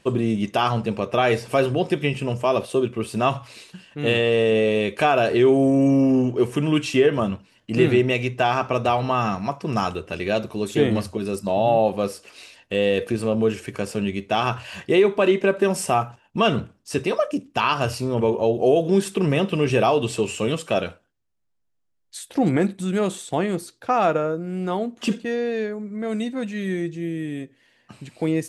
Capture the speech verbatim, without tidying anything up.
sobre guitarra um tempo atrás. Faz um bom tempo que a gente não fala sobre, por sinal. Hum, É, cara, eu eu fui no luthier, mano, e levei hum, minha guitarra pra dar uma, uma tunada, tá ligado? Coloquei algumas sim. coisas Uhum. novas, é, fiz uma modificação de guitarra. E aí eu parei pra pensar, mano, você tem uma guitarra assim, ou, ou- ou algum instrumento no geral dos seus sonhos, cara? Instrumento dos meus sonhos? Cara, não, Tipo, porque o meu nível de, de, de conhecimento